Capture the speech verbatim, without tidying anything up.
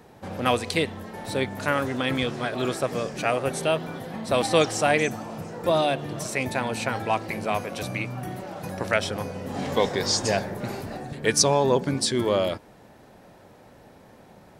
when I was a kid. So it kind of reminded me of my little stuff of childhood stuff. So I was so excited, but at the same time I was trying to block things off and just be professional. Focused. Yeah. It's all open to uh,